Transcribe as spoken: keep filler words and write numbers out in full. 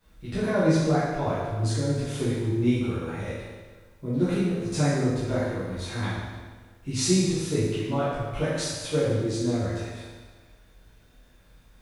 He took out his black pipe and was going to fill it with negro head, when looking at the tangle of tobacco in his hand, he seemed to think it might perplex the thread of his narrative.